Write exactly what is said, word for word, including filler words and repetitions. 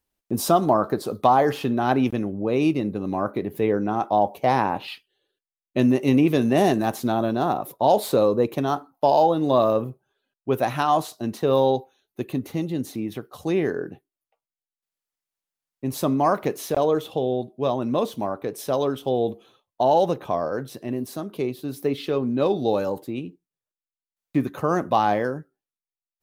In some markets, a buyer should not even wade into the market if they are not all cash. And, the, and even then, that's not enough. Also, they cannot fall in love with a house until the contingencies are cleared. In some markets, sellers hold, well, in most markets, sellers hold all the cards, and in some cases, they show no loyalty to the current buyer